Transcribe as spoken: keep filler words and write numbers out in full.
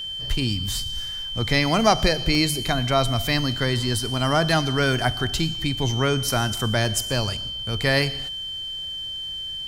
peeves. Okay, one of my pet peeves that kind of drives my family crazy is that when I ride down the road, I critique people's road signs for bad spelling. Okay?